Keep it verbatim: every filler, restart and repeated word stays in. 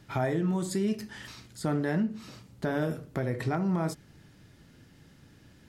Heilmusik, sondern da bei der Klangmasse